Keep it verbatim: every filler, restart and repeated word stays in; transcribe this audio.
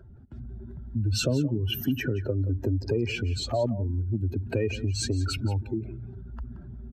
The song was featured on the Temptations album The Temptations Sing Smokey.